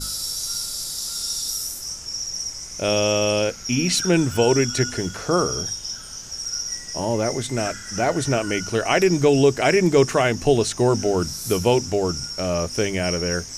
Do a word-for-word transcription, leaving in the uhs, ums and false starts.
Uh, Eastman voted to concur. Oh, that was not that was not made clear. I didn't go look. I didn't go try and pull a scoreboard, the vote board uh, thing out of there.